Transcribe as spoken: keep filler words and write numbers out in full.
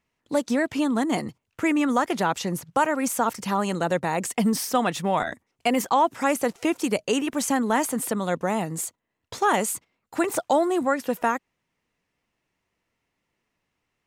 Like European linen, premium luggage options, buttery soft Italian leather bags, and so much more. And is all priced at fifty to eighty percent less than similar brands. Plus, Quince only works with factories